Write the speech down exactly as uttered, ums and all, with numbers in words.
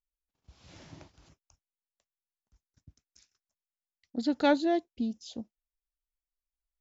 заказать пиццу